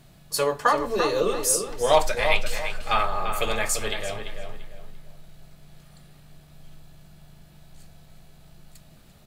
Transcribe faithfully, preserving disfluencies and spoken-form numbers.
So we're probably, so we're, probably oops, oops, we're off to Ankh um, for the next video. Next video.